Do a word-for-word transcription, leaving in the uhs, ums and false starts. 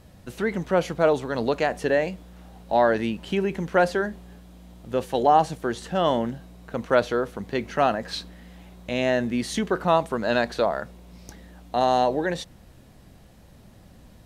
The three compressor pedals we're going to look at today are the Keeley compressor, the Philosopher's Tone compressor from Pigtronics, and the Super Comp from M X R. Uh, we're going to